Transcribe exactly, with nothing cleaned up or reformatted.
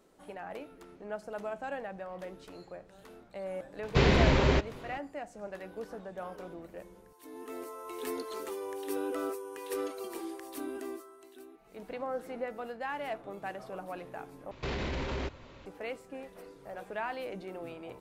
macchinari. Nel nostro laboratorio ne abbiamo ben cinque. Eh, le organizziamo in modo differente a seconda del gusto che dobbiamo produrre. Il primo consiglio che voglio dare è puntare sulla qualità. Freschi, naturali e genuini.